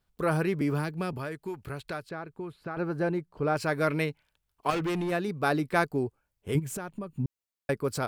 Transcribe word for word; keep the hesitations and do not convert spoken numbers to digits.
प्रहरी विभागमा भएको भ्रष्टाचारको सार्वजनिक खुलासा गर्ने अल्बेनियाली बालिकाको हिंसात्मक मृत्यु भएको छ।